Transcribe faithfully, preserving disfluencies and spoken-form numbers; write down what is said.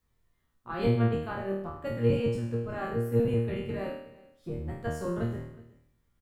அயல்வண்டிக்காரரு பக்கத்திலேயே எச்சில் துப்புறாரு, சிறுநீர் கழிக்கிறாரு. என்னத்த சொல்றது?